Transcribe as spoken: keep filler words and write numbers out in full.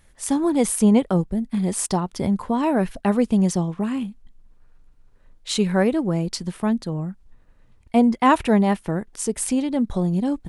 Someone has seen it open and has stopped to inquire if everything is all right. She hurried away to the front door, and after an effort succeeded in pulling it open.